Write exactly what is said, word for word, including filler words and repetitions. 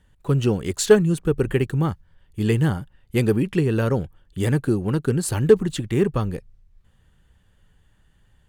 கொஞ்சம் extra newspaper கிடைக்குமா? இல்லைனா எங்க வீட்ல எல்லாரும் எனக்கு உனக்குன்னு சண்டை பிடிச்சுக்கிட்டே இருப்பாங்க.